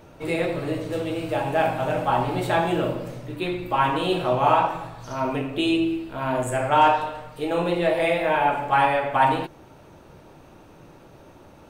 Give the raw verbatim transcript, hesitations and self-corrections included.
ज़मीनी के अंदर अगर पानी में शामिल हो, क्योंकि पानी, हवा, मिट्टी, ज़र्रात, इनों में जो है पा, पानी